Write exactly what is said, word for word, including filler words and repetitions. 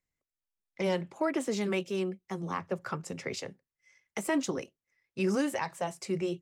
and poor decision-making and lack of concentration. Essentially, you lose access to the